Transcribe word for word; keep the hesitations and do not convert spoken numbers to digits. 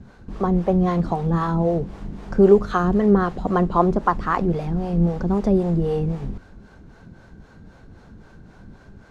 มันเป็นงานของเราคือลูกค้ามันมามันพร้อมจะปะทะอยู่แล้วไงมึงก็ต้องใจเย็น